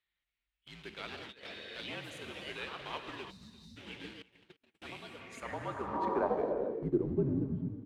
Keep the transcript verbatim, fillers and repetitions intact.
இந்த காலத்துல கல்யாண செலவுகளை மாப்பிள்ளை சமமாக வச்சுக்கிறாங்க. இது ரொம்ப நல்ல விஷயம்.